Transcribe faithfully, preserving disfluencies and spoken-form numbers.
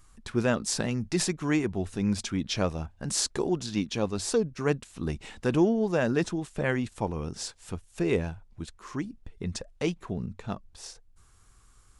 without saying disagreeable things to each other, and scolded each other so dreadfully that all their little fairy followers, for fear, would creep into acorn cups.